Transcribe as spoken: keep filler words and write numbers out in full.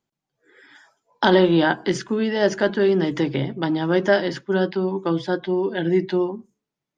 Alegia, eskubidea eskatu egin daiteke, baina baita eskuratu, gauzatu, erditu...